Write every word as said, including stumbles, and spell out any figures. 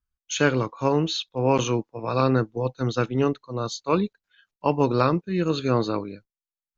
"Sherlock Holmes położył powalane błotem zawiniątko na stolik obok lampy i rozwiązał je."